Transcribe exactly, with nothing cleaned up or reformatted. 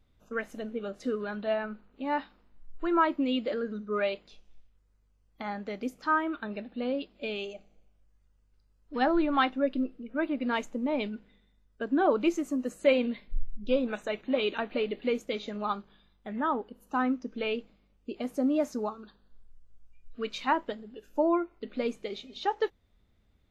Resident Evil two, and um, yeah, we might need a little break. And uh, this time I'm gonna play a... Well, you might rec recognize the name, but no, this isn't the same game as I played. I played the PlayStation one, and now it's time to play the S N E S one, which happened before the PlayStation. Shut the...